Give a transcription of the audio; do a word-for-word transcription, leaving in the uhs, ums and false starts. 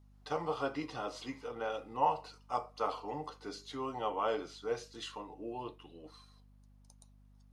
Tambacher Dietharz liegt an der Nordabdachung des Thüringer Waldes westlich von Ohrdruf.